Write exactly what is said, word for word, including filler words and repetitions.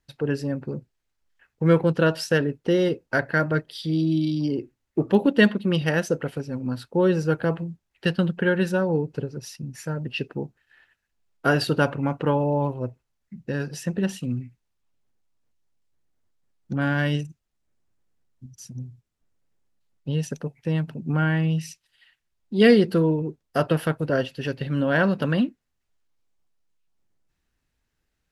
por exemplo. O meu contrato C L T acaba que o pouco tempo que me resta para fazer algumas coisas, eu acabo tentando priorizar outras, assim, sabe? Tipo, a estudar para uma prova, é sempre assim. Mas, assim, isso é pouco tempo. Mas, e aí, tu, a tua faculdade, tu já terminou ela também?